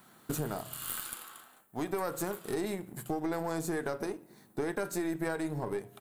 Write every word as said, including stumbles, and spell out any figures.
চলছে না, বুঝতে পারছেন? এই প্রবলেম হয়েছে এটাতেই, তো এটা হচ্ছে রিপেয়ারিং হবে।